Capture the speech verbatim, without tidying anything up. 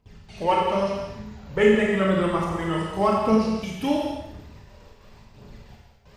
cortos, veinte kilómetros masculinos cortos, y tú